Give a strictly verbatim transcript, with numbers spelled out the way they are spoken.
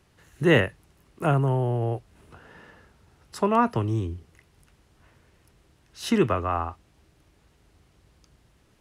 であのその後にシルバが